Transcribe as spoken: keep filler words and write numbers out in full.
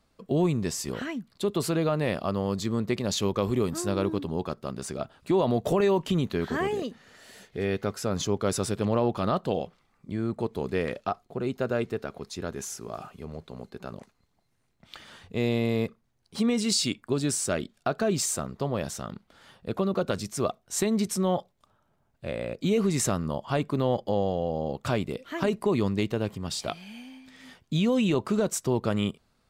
多いんですよ、はい、ちょっとそれがねあの自分的な消化不良につながることも多かったんですが、今日はもうこれを機にということで、はい、えー、たくさん紹介させてもらおうかなということで、あ、これいただいてたこちらですわ、読もうと思ってたの、えー、姫路市ごじゅっさい赤石さん、智也さん、えー、この方実は先日の、えー、家藤さんの俳句の回で俳句を読んでいただきました、はい、いよいよくがつとおかに